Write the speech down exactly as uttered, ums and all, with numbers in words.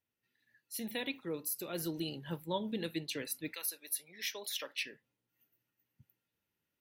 Synthetic routes to Azuline have long been of interest because of its unusual structure.